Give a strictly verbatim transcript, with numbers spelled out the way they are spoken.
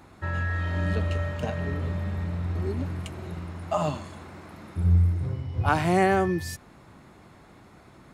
Look at that. Oh. A ham